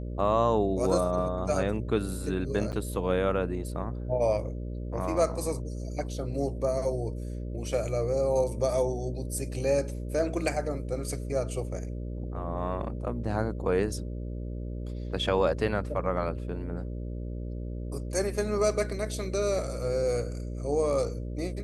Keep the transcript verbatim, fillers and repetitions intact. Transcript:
اه، وقصص بقى وهينقذ البنت بتبقى- الصغيرة دي، صح؟ اه، وفي بقى اه. قصص بقى اكشن موت بقى و... وشقلباز بقى وموتوسيكلات، فاهم؟ كل حاجة انت نفسك فيها هتشوفها يعني. اه، طب دي حاجة كويسة. انت شوقتني اتفرج على الفيلم ده. والتاني فيلم بقى باك ان اكشن ده، آه هو اتنين